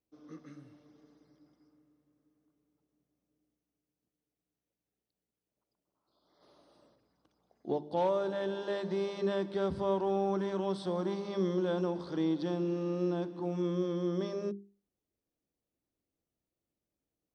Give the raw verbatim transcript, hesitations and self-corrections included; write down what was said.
وقال الذين كفروا لرسلهم لنخرجنكم من